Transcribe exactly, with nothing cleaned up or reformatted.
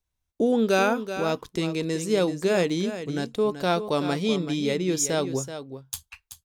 Unga wa kutengenezea ugali unatoka kwa mahindi yaliyosagwa.